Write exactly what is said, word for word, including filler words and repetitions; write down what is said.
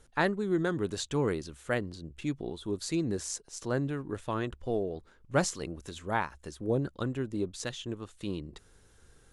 And we remember the stories of friends and pupils who have seen this slender, refined Pole wrestling with his wrath as one under the obsession of a fiend.